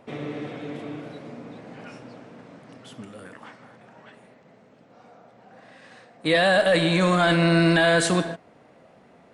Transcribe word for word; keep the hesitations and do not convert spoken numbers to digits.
بسم الله الرحمن الرحيم. يا أيها الناس